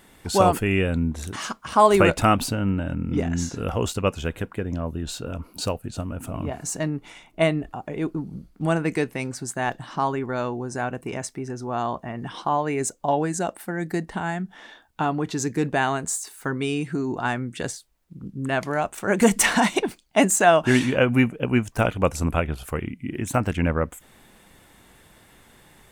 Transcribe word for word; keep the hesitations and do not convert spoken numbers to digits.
well, selfie and Hollywood, Klay Thompson and yes. a host of others. I kept getting all these uh, selfies on my phone. Yes, and and it, one of the good things was that Holly Rowe was out at the ESPYs as well, and Holly is always up for a good time, um, which is a good balance for me, who I'm just never up for a good time. And so you're, you, uh, we've we've talked about this on the podcast before. It's not that you're never up.